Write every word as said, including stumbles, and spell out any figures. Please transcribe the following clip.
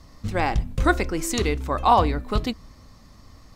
Thread, perfectly suited for all your quilting.